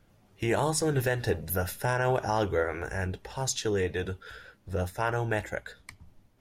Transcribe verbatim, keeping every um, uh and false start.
He also invented the Fano algorithm and postulated the Fano metric.